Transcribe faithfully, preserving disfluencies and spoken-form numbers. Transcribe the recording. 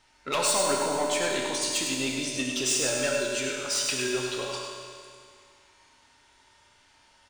L'ensemble conventuel est constitué d'une église dédicacée à la Mère de Dieu ainsi que de dortoirs.